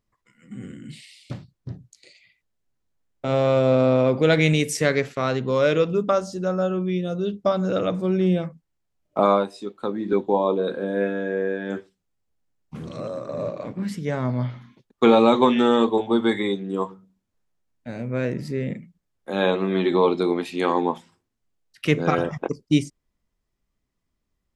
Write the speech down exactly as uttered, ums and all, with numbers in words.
Uh, quella che inizia che fa tipo ero a due passi dalla rovina, due spanne dalla follia. Ah, sì, ho capito quale. È Uh, come si chiama? quella là con, con Voi Pechegno. Eh, vai, sì. Eh, non mi ricordo come si chiama. Che Eh, parte fortissimo.